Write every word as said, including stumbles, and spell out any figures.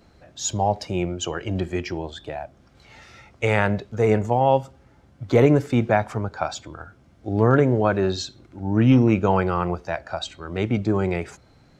small teams or individuals get. And they involve getting the feedback from a customer, learning what is really going on with that customer, maybe doing a